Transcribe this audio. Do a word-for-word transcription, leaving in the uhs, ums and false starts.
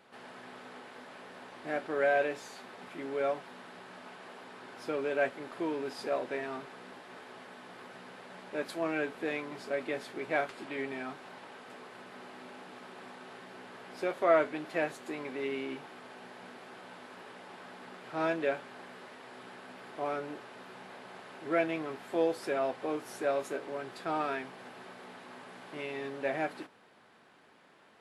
apparatus, if you will, so that I can cool the cell down. That's one of the things I guess we have to do now. So far I've been testing the Honda on running on full cell, both cells at one time, and I have to